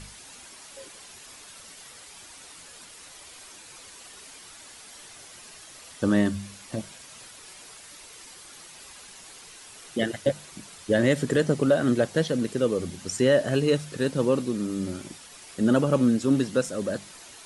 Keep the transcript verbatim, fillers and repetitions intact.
تمام. يعني يعني هي فكرتها كلها، انا ما لعبتهاش قبل كده برضو، بس هي هل هي فكرتها برضو ان ان انا بهرب من زومبيز بس او بقى